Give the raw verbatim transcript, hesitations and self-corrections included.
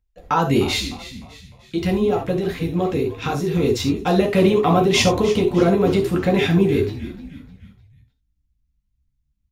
আদেশ। এটা নিয়ে আপনাদের খিদমতে হাজির হয়েছি। আল্লাহ করিম আমাদের সকলকে কুরআনে মাজিদ ফুরকানে হামিদের